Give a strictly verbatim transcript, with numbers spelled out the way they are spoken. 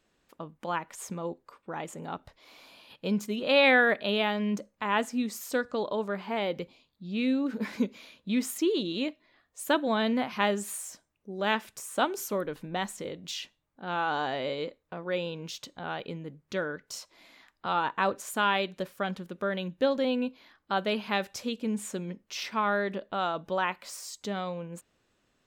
of black smoke rising up into the air. And as you circle overhead, you you see someone has left some sort of message uh, arranged uh, in the dirt. Uh, outside the front of the burning building, uh, they have taken some charred uh, black stones